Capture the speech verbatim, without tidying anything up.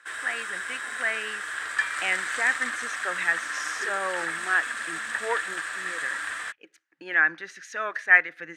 plays and big plays, and San Francisco has so much important theater. It's, you know, I'm just so excited for this